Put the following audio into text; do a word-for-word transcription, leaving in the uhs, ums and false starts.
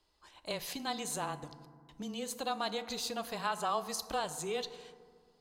É finalizada. Ministra Maria Cristina Ferraz Alves, prazer